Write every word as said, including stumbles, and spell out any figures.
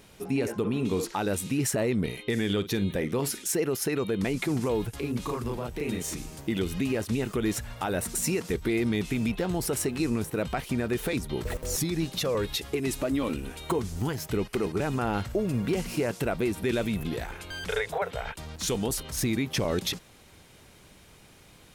Días domingos a las diez a eme en el ochenta y dos cero cero de Macon Road en Córdoba, Tennessee. Y los días miércoles a las siete pe eme te invitamos a seguir nuestra página de Facebook City Church en español con nuestro programa Un viaje a través de la Biblia. Recuerda, somos City Church